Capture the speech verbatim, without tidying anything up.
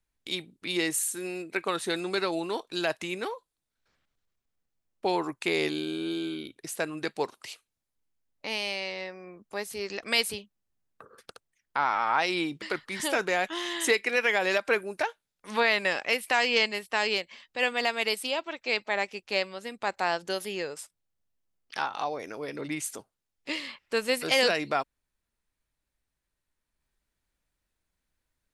y, y es mm, reconocido el número uno latino porque él está en un deporte. Em, pues sí, la- Messi. Ay, pero pistas, vea. ¿Sí hay que le regalé la pregunta? Bueno, está bien, está bien, pero me la merecía porque para que quedemos empatadas dos y dos. Ah, bueno, bueno, listo. Entonces, Entonces el ahí va.